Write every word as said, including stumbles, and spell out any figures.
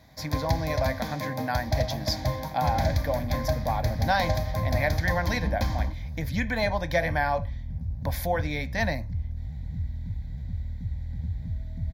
He was only at like one hundred nine pitches uh, going into the bottom of the ninth, and they had a three-run lead at that point. If you'd been able to get him out before the eighth inning,